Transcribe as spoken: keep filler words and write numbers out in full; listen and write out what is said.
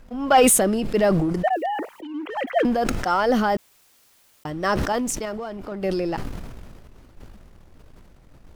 ಮುಂಬೈ ಸಮೀಪಿರ ಗುಡ್ದಾಗ ಒಂದದ್ ಕಾಲ್ ಹಾದಿ ನಾ ಕನ್ಸ್ನ್ಯಾಗೂ ಅನ್ಕೊಂಡಿರ್ಲಿಲ್ಲ.